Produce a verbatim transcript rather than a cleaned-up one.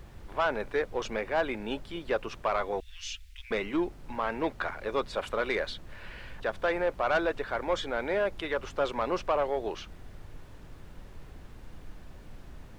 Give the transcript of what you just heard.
Βάνεται ως μεγάλη νίκη για τους παραγωγούς του μελιού Μανούκα, εδώ της Αυστραλίας. Και αυτά είναι παράλληλα και χαρμόσυνα νέα και για τους Τασμανούς παραγωγούς.